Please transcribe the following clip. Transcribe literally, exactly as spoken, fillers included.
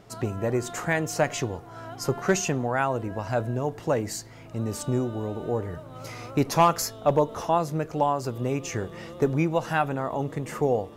being, that is transsexual. So Christian morality will have no place in this new world order. It talks about cosmic laws of nature that we will have in our own control.